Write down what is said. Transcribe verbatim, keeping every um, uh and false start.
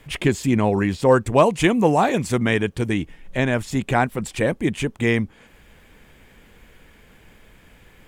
Casino Resort. Well, Jim, the Lions have made it to the N F C Conference Championship game.